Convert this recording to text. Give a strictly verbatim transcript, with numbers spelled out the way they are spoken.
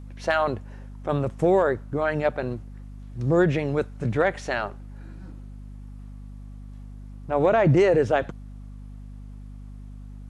sound from the four going up and merging with the direct sound. Now what I did is I